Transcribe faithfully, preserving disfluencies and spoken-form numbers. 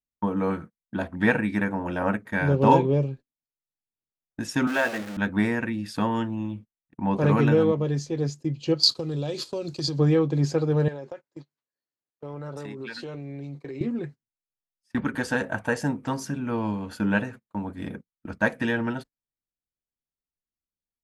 O los BlackBerry, que era como la marca Los top BlackBerry. de celulares, BlackBerry, Sony, Para que Motorola luego también. apareciera Steve Jobs con el iPhone que se podía utilizar de manera táctil. Fue una Sí, claro. revolución increíble. Sí, porque hasta hasta ese entonces los celulares como que los táctiles al menos